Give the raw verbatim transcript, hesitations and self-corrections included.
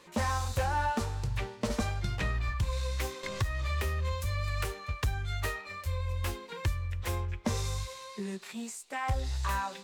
Le cristal out.